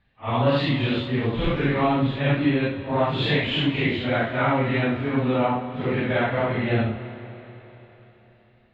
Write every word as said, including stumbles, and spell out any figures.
Unless he just, you know, took the guns, emptied it, brought the same suitcase back down again, filled it up, took it back up again.